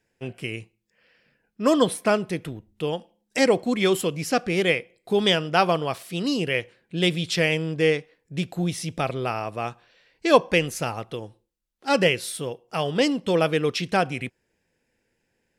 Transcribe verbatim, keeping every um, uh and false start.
anche. Nonostante tutto, ero curioso di sapere come andavano a finire le vicende di cui si parlava e ho pensato: adesso aumento la velocità di